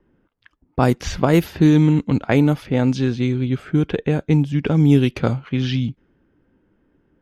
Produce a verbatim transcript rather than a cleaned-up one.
Bei zwei Filmen und einer Fernsehserie führte er in Südamerika Regie.